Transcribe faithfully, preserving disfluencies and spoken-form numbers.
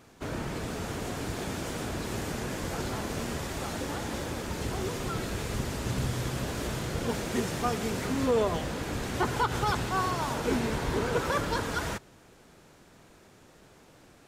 It's fucking cool.